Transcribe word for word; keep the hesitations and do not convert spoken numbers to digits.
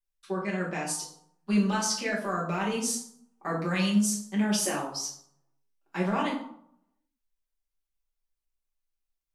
work at our best. We must care for our bodies, our brains, and ourselves. Ironic.